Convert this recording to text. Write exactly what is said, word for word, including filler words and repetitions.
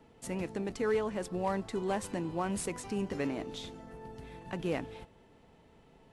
if the material has worn to less than one sixteenth of an inch. Again,